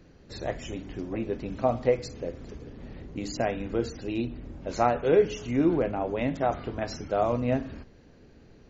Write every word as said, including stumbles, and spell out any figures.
Actually, to read it in context, that he's saying in verse three, as I urged you when I went up to Macedonia,